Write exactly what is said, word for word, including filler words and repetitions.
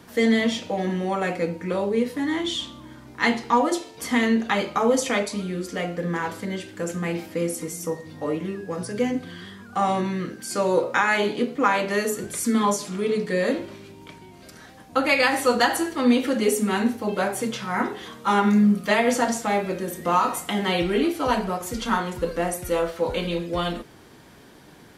finish or more like a glowy finish. I always tend, I always try to use like the matte finish because my face is so oily once again. Um, so I apply this, it smells really good. Okay guys, so that's it for me for this month for BoxyCharm. I'm very satisfied with this box and I really feel like BoxyCharm is the best gel for anyone